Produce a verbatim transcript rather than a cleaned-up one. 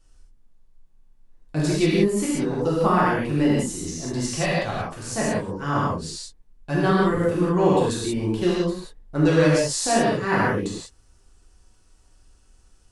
And to give the signal, the firing commences and is kept up for several hours, a number of the marauders being killed and the rest so harried